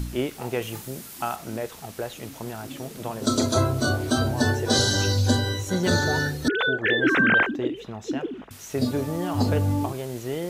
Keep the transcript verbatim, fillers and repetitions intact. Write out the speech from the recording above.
et engagez-vous à mettre en place une première action dans les vingt-quatre heures. Sixième point pour gagner sa liberté financière, c'est de devenir en fait organisé